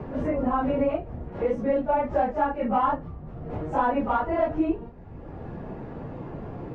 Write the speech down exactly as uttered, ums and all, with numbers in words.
सिंघावी ने इस बिल पर चर्चा के बाद सारी बातें रखी।